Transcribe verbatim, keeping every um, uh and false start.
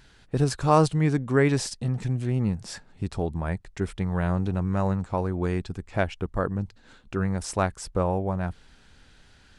"It has caused me the greatest inconvenience," he told Mike, drifting round in a melancholy way to the cash department during a slack spell one afternoon.